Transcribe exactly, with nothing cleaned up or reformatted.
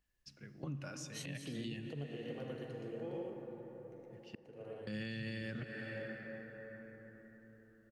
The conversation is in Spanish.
Preguntas, eh, sí, aquí sí. en... Tómate, tómate tu tiempo. Aquí. A ver...